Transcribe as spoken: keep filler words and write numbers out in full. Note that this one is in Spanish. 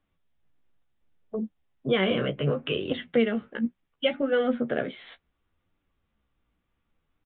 Ya, ya me tengo que ir, pero ya jugamos otra vez.